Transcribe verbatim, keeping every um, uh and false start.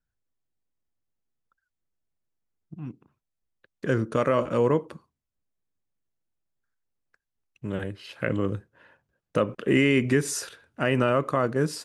القارة أوروبا. ماشي، حلو ده. طب ايه جسر اين يقع جسر